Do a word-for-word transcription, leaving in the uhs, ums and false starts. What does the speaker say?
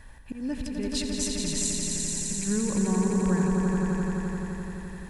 He lifted it to his face and drew a long breath.